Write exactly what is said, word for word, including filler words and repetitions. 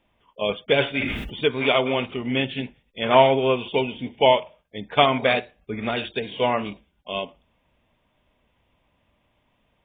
uh, especially, specifically, I wanted to mention, and all the other soldiers who fought in combat for the United States Army. Uh,